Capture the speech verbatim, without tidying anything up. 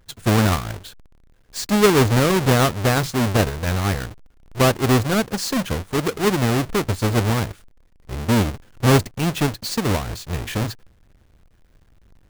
for knives. Steel is no doubt vastly better than iron, but it is not essential for the ordinary purposes of life. Indeed, most ancient civilized nations